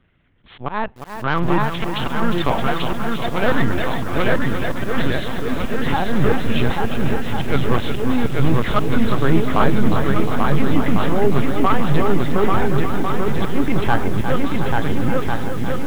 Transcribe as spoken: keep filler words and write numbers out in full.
Flat, rounded, circle, whatever you know, whatever you know, there's pattern as Russell cut them straight by the mind, by the mind, control the five different programs. You can tackle it, you can tackle it, you can tackle it.